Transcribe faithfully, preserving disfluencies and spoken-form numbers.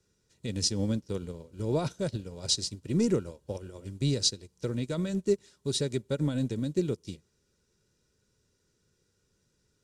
En ese momento lo, lo bajas, lo haces imprimir o lo, o lo envías electrónicamente, o sea que permanentemente lo tienes.